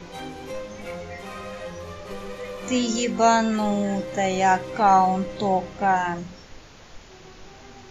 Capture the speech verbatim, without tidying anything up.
Ты ебанутая, аккаунт тока.